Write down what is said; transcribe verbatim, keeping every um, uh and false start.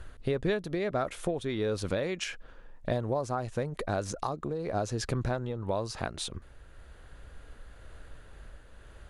He appeared to be about forty years of age, and was, I think, as ugly as his companion was handsome.